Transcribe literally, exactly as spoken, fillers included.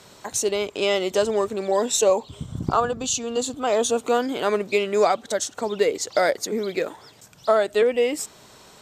accident, and it doesn't work anymore. So I'm going to be shooting this with my airsoft gun, and I'm going to be getting a new eye protection in a couple days. Alright, so here we go. Alright, there it is.